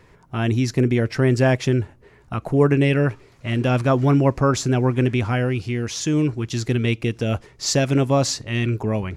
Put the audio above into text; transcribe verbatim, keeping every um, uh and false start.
uh, and he's going to be our transaction uh, coordinator. And uh, I've got one more person that we're going to be hiring here soon, which is going to make it uh, seven of us and growing.